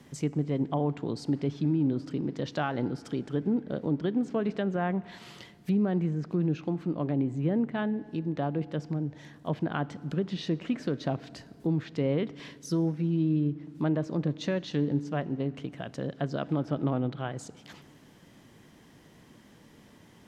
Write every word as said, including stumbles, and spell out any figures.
passiert mit den Autos, mit der Chemieindustrie, mit der Stahlindustrie. Dritten, und drittens wollte ich dann sagen, wie man dieses grüne Schrumpfen organisieren kann, eben dadurch, dass man auf eine Art britische Kriegswirtschaft umstellt, so wie man das unter Churchill im Zweiten Weltkrieg hatte, also ab neunzehnhundertneununddreißig.